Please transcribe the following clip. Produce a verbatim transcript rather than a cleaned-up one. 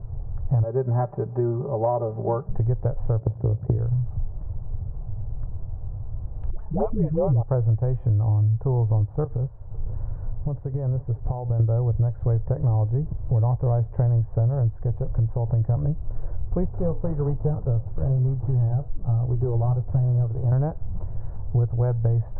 And I didn't have to do a lot of work to get that surface to appear. We'll be doing a presentation on tools on Surface. Once again, this is Paul Benbow with NextWave Technology. We're an authorized training center and SketchUp consulting company. Please feel free to reach out to us for any needs you have. Uh, we do a lot of training over the internet with web-based